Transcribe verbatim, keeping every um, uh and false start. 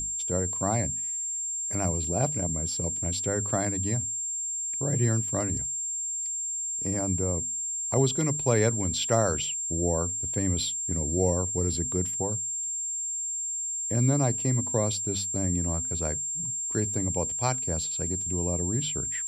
started crying. And I was laughing at myself, and I started crying again, right here in front of you. And uh, I was going to play Edwin Starr's War, the famous, you know, War, What Is It Good For? And then I came across this thing, you know, because I, great thing about the podcast is I get to do a lot of research.